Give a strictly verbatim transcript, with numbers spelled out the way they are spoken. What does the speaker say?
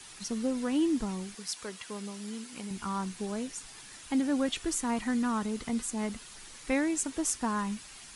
of the rainbow," whispered Tourmaline in an odd voice, and the witch beside her nodded and said, "Fairies of the sky."